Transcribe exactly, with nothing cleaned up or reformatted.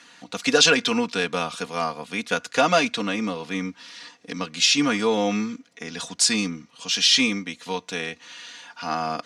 או תפקידה של העיתונות בחברה הערבית, ועד כמה העיתונאים הערבים מרגישים היום לחוצים, חוששים בעקבות